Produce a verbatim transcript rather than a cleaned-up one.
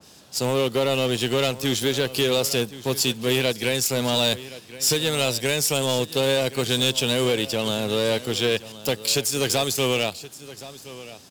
Som hovoril Goranovi, že Goran, ty už vieš, aký je vlastne pocit vyhrať Grand Slam, ale sedemnásť Grand Slamov, to je akože niečo neuveriteľné. To je akože, tak všetci tak zamysleli,